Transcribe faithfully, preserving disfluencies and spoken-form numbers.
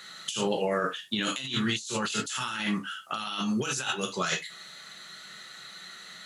or, you know, any resource or time, um, what does that look like?